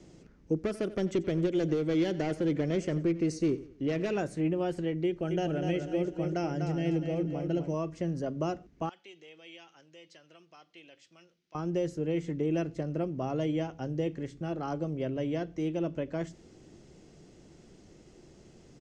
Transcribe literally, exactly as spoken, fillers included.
ఉప సర్పంచ్ పెంజర్ల దేవయ్య, దాసరి గణేష్, ఎంపీటీసీ యగల శ్రీనివాసరెడ్డి, కొండ రమేష్ గౌడ్, కొండ ఆంజనేయులు గౌడ్, మండల కోఆప్షన్ జబ్బార్, పార్టీ దేవయ్య, అందే చంద్రం, పార్టీ లక్ష్మణ్, పాందే సురేష్, డీలర్ చంద్రం, బాలయ్య, అందే కృష్ణ, రాగం ఎల్లయ్య, తీగల ప్రకాష్